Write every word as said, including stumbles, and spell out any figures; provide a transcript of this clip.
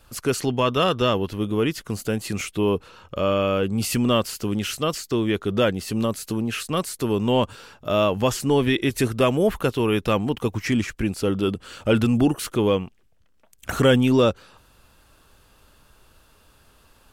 Слобода, да, вот вы говорите, Константин, что э, не семнадцатого, не шестнадцатого века, да, не семнадцатого, не шестнадцатого, но э, в основе этих домов, которые там, вот как училище принца Альден, Альденбургского, хранило